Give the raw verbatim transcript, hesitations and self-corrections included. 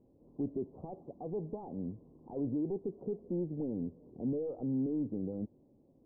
With the touch of a button, I was able to clip these wings, and they're amazing. They're